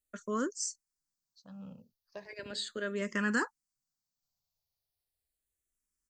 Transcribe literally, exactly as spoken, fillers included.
فولز، عشان أكتر حاجة مشهورة بيها كندا.